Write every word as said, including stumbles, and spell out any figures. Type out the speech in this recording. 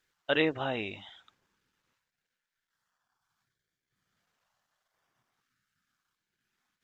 अरे भाई।